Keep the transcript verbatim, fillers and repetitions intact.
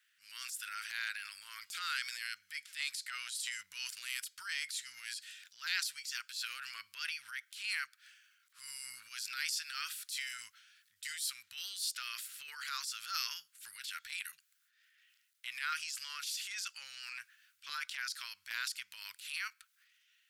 months that I've had in a long time, and then a big thanks goes to both Lance Briggs, who was last week's episode, and my buddy Rick Camp, who was nice enough to do some bull stuff for House of L, for which I paid him. And now he's launched his own podcast called Basketball Camp.